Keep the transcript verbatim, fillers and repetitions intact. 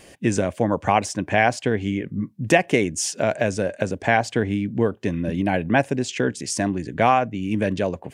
is a former Protestant pastor. He decades uh, as a as a pastor, he worked in the United Methodist Church, the Assemblies of God, the Evangelical